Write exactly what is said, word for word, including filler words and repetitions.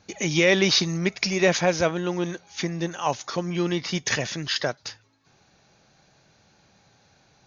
Die jährlichen Mitgliederversammlungen finden auf Community-Treffen statt.